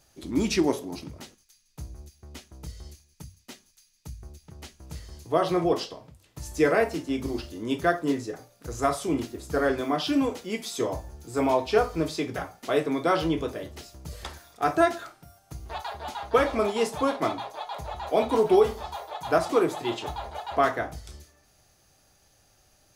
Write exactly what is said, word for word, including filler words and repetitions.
Ничего сложного. Важно вот что. Стирать эти игрушки никак нельзя. Засунете в стиральную машину и все. Замолчат навсегда. Поэтому даже не пытайтесь. А так, Пэкман есть Пэкман. Он крутой. До скорой встречи. Пока.